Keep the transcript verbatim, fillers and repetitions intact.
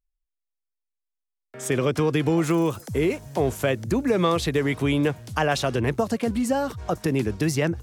C'est le retour des beaux jours et on fête doublement chez Dairy Queen. À l'achat de n'importe quel Blizzard, obtenez le deuxième